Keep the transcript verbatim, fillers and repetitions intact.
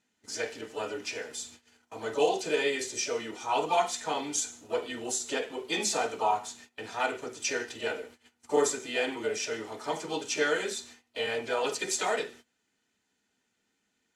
executive leather chairs. Uh, my goal today is to show you how the box comes, what you will get inside the box, and how to put the chair together. Of course, at the end, we're going to show you how comfortable the chair is, and uh, let's get started.